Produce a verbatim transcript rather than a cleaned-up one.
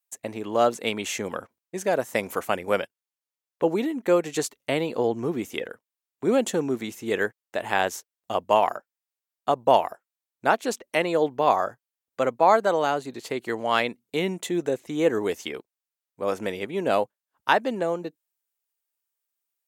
and he loves Amy Schumer. He's got a thing for funny women. But we didn't go to just any old movie theater. We went to a movie theater that has a bar. A bar. Not just any old bar, but a bar that allows you to take your wine into the theater with you. Well, as many of you know, I've been known to